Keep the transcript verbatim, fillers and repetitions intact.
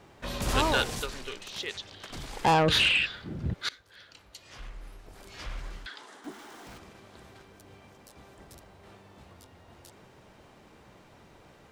Oh. That doesn't do shit. Ouch.